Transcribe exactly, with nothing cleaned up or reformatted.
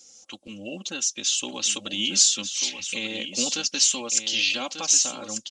com outras pessoas sobre isso, é, com outras pessoas que já passaram